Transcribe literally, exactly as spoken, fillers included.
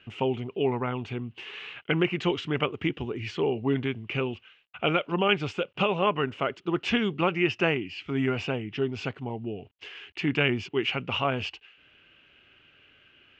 unfolding all around him. And Mickey talks to me about the people that he saw wounded and killed. And that reminds us that Pearl Harbor, in fact, there were two bloodiest days for the U S A during the Second World War. Two days which had the highest